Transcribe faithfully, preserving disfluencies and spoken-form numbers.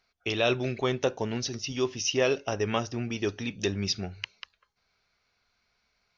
El álbum cuenta con un sencillo oficial además de un videoclip del mismo.